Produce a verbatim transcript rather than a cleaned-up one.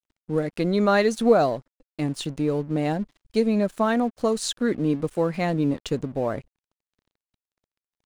"Reckon you might as well," answered the old man, giving a final close scrutiny before handing it to the boy.